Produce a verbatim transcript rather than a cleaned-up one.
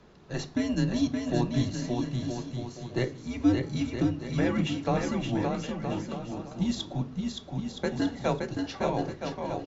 Explain the need for this, for this, that even if the marriage doesn't work, this could, this could better help the child.